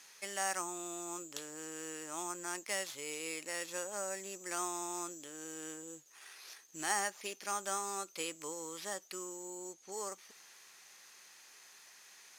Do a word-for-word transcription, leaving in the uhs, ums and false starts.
La ronde, on a engagé la jolie blonde. Ma fille, prends dans tes beaux atouts pour